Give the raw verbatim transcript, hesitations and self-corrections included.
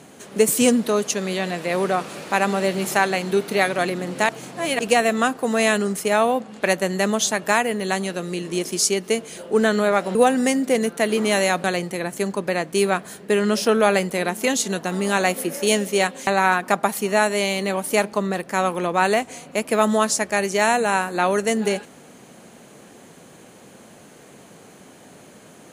de ciento ocho millones de euros para modernizar la industria agroalimentaria y que además, como he anunciado, pretendemos sacar en el año dos mil diecisiete una nueva. Igualmente en esta línea de apoyo a la integración cooperativa, pero no solo a la integración, sino también a la eficiencia, a la capacidad de negociar con mercados globales, es que vamos a sacar ya la, la orden de